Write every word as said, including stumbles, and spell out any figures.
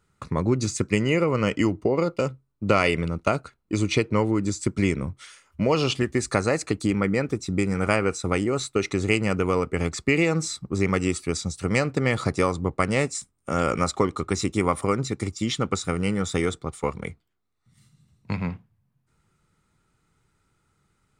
Могу дисциплинированно и упорото, да, именно так, изучать новую дисциплину. Можешь ли ты сказать, какие моменты тебе не нравятся в iOS с точки зрения Developer Experience, взаимодействия с инструментами? Хотелось бы понять, э, насколько косяки во фронте критичны по сравнению с iOS-платформой. Угу.